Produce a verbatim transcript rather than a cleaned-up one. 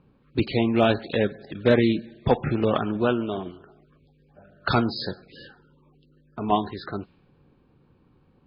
became like a very popular and well-known concept among his country.